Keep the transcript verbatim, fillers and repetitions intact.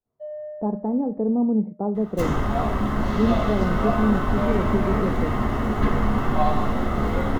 Pertany al terme municipal de Tremp, dins de l'antic municipi de Fígols de Tremp.